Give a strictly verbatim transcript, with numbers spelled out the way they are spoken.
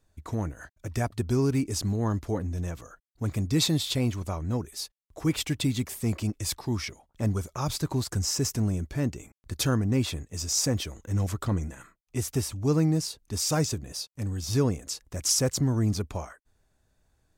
Corner, adaptability is more important than ever. When conditions change without notice, quick strategic thinking is crucial. And with obstacles consistently impending, determination is essential in overcoming them. It's this willingness, decisiveness, and resilience that sets Marines apart.